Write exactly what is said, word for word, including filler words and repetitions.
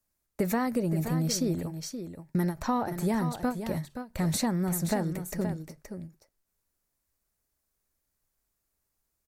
Det väger ingenting det väger i kilo, i kilo, men att ha ett hjärnspöke kan kännas, kan väldigt, kännas tungt. väldigt tungt.